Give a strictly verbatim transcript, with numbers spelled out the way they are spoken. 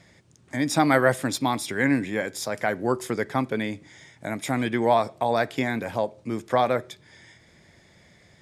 Anytime I reference Monster Energy, it's like I work for the company and I'm trying to do all, all I can to help move product.